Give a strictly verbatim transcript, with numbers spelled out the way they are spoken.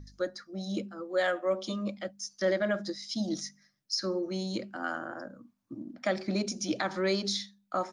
but we uh, were working at the level of the field. So we uh, calculated the average of